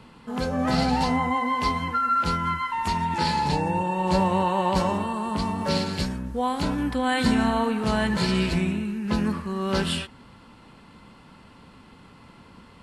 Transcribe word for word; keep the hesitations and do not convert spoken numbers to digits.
望断遥远的云和水。